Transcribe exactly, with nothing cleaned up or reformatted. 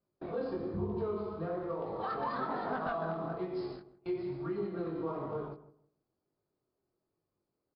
Listen, poop jokes never get old. um, it's, it's really, really funny, but